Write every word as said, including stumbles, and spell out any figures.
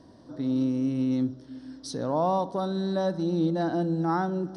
صراط الذين أنعمت